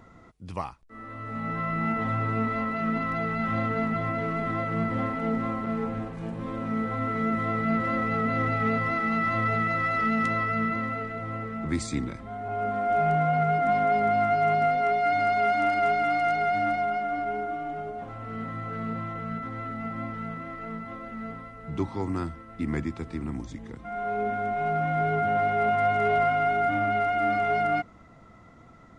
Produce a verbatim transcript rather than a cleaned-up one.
dwa. Visine. Duhovna i meditativna muzika.